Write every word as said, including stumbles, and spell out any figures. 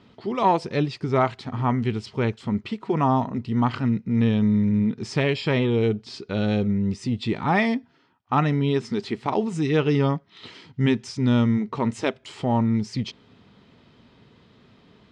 cool aus. Ehrlich gesagt haben wir das Projekt von Picona und die machen einen Cel-Shaded ähm, C G I-Anime, ist eine T V-Serie mit einem Konzept von C G I.